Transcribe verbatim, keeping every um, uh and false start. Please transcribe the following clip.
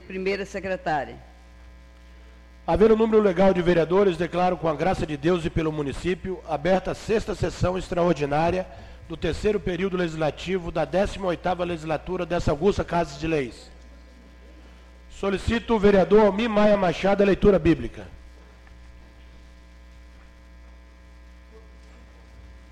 Primeira secretária. Havendo número legal de vereadores, declaro com a graça de Deus e pelo município aberta a sexta sessão extraordinária do terceiro período legislativo da décima oitava legislatura dessa augusta Casa de Leis. Solicito o vereador Almir Maia Machado a leitura bíblica.